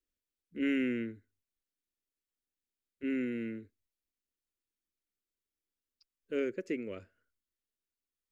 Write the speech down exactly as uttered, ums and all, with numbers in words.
อืมอืมเออก็จริงว่ะ